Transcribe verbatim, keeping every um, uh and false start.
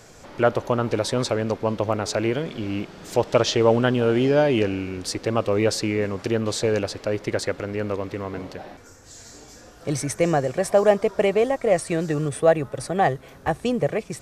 Platos con antelación sabiendo cuántos van a salir, y Foster lleva un año de vida y el sistema todavía sigue nutriéndose de las estadísticas y aprendiendo continuamente. El sistema del restaurante prevé la creación de un usuario personal a fin de registrar